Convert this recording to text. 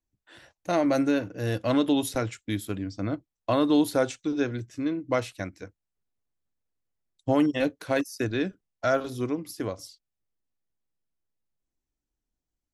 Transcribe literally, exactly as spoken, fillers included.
Tamam, ben de e, Anadolu Selçuklu'yu sorayım sana. Anadolu Selçuklu Devleti'nin başkenti. Konya, Kayseri, Erzurum, Sivas.